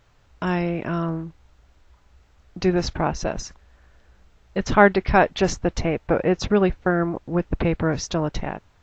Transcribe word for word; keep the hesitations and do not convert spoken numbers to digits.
I um, do this process. It's hard to cut just the tape, but it's really firm with the paper still attached.